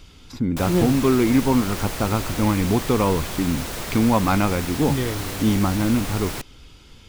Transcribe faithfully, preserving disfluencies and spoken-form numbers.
있습니다. 네. 돈 벌러 일본으로 갔다가 그동안에 못 돌아오신 경우가 많아가지고 네. 이 만화는 바로